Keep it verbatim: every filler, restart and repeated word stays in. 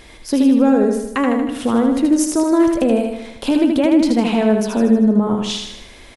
So he rose and, flying through the still night air, came again to the heron's home in the marsh.